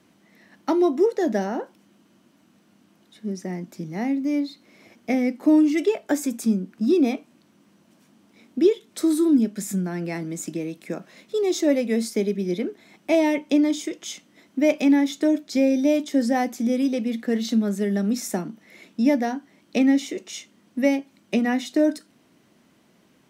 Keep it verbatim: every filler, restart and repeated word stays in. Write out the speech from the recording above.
Ama burada da çözeltilerdir. E, konjüge asitin yine bir tuzun yapısından gelmesi gerekiyor. Yine şöyle gösterebilirim. Eğer N H üç ve N H dört C L çözeltileriyle bir karışım hazırlamışsam ya da N H üç ve N H dört